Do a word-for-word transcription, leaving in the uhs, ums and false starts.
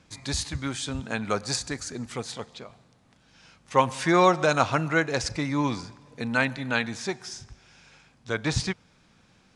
distribution and logistics infrastructure. From fewer than one hundred S K Us in nineteen ninety-six, the distribution